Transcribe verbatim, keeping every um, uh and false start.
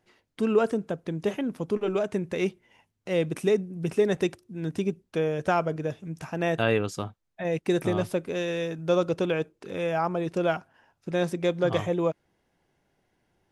طول الوقت انت بتمتحن، فطول الوقت انت ايه، آه، بتلاقي بتلاقي نتيجة نتيجة آه، تعبك ده، امتحانات ايوه صح. آه، كده تلاقي اه. نفسك آه، درجة طلعت، آه، عملي طلع، فتلاقي نفسك جايب درجة اه. حلوة.